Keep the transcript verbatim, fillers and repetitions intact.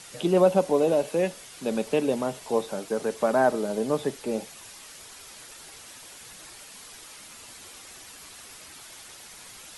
Aquí le vas a poder hacer de meterle más cosas, de repararla, de no sé qué.